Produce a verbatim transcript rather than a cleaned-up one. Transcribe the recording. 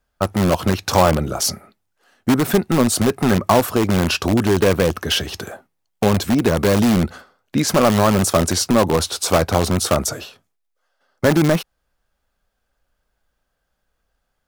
hatten noch nicht träumen lassen. Wir befinden uns mitten im aufregenden Strudel der Weltgeschichte. Und wieder Berlin, diesmal am neunundzwanzigsten August zweitausendzwanzig. Wenn die Mächte